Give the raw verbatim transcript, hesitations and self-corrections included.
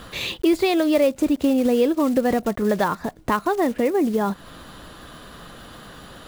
Israel உயர் எச்சரிக்கை நிலையில் கொண்டுவரப்பட்டுள்ளதாக தகவல்கள் வெளியாகும்.